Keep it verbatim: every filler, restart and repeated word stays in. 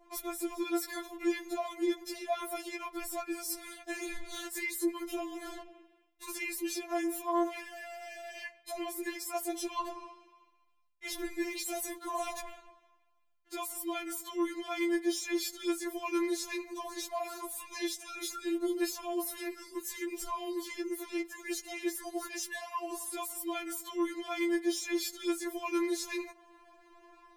Was besser wird, ist kein Problem, darum geben die einfach jeder besser ist. Ey, siehst du mein Kleiner? Du siehst mich in meinen Farben, ey, du musst nichts, das entscheiden. Ich bin nichts, das in Gott. Das ist meine Story, meine Geschichte. Sie wollen mich lenken, doch ich mache Pflicht. Ich lebe mich aus wie ein Gut, jeden Traum, jeden Weg, den ich gehe, suche ich mir aus. Das ist meine Story, meine Geschichte. Sie wollen mich lenken.